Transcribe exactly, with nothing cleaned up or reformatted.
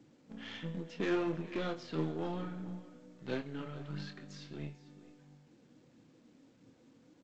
until we got so warm that none of us could sleep.